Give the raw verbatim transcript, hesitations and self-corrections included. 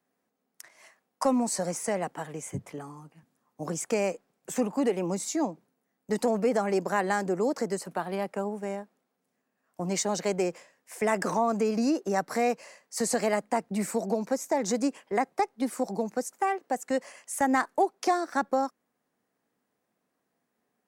Comme on serait seul à parler cette langue, on risquait, sous le coup de l'émotion, de tomber dans les bras l'un de l'autre et de se parler à cœur ouvert. On échangerait des flagrants délits et après, ce serait l'attaque du fourgon postal. Je dis l'attaque du fourgon postal parce que ça n'a aucun rapport